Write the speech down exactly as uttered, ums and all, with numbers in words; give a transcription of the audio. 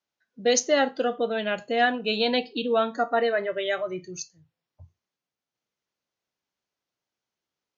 Beste artropodoen artean, gehienek hiru hanka pare baino gehiago dituzte.